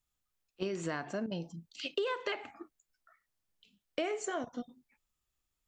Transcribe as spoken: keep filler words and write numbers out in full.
Exatamente. E até, exato.